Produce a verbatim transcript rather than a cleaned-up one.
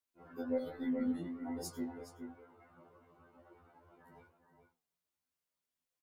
The melody will be understood.